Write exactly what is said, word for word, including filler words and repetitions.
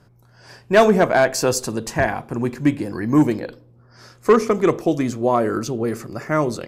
Now we have access to the tap and we can begin removing it. First, I'm going to pull these wires away from the housing.